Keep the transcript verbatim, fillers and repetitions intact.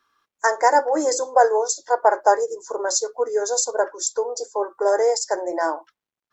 Encara avui és un valuós repertori d'informació curiosa sobre costums i folklore escandinau.